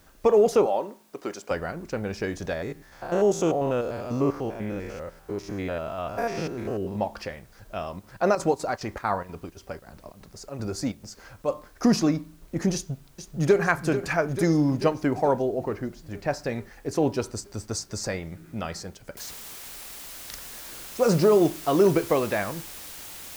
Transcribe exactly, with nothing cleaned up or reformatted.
but also on the Plutus Playground, which I'm going to show you today, and also on a, a local emulator, which will be a, a old mock chain. Um, and that's what's actually powering the Plutus Playground under the, under the scenes. But crucially, you can just, you don't have to ha do jump through horrible, awkward hoops to do testing. It's all just the, the, the same nice interface. So let's drill a little bit further down